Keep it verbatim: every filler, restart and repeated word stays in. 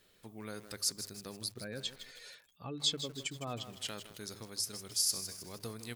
w ogóle tak sobie ten dom uzbrajać, ale trzeba być uważnym, trzeba tutaj zachować zdrowy rozsądek. Ładowanie,